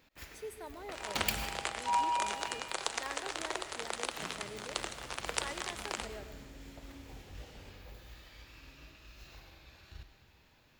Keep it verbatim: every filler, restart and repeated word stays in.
କିଛି ସମୟ ପରେ ନିଧି ପଣ୍ଡାକୁ ଦାଣ୍ଡ ଦୁଆରେ ଠିଆ ହୋଇ ପଚାରିଲେ, କାଳିଦାସ ଘରେ ଅଛନ୍ତି?